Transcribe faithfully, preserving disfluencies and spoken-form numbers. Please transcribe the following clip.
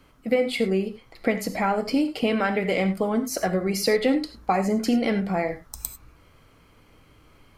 Eventually, the principality came under the influence of a resurgent Byzantine Empire.